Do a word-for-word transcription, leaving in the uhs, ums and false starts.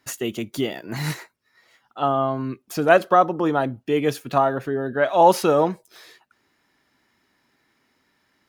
mistake again. um, so that's probably my biggest photography regret. Also,